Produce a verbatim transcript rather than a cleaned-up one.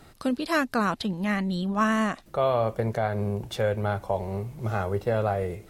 คุณพิธากล่าวถึงงานนี้ว่าก็เป็นการเชิญมาของมหาวิทยาลัย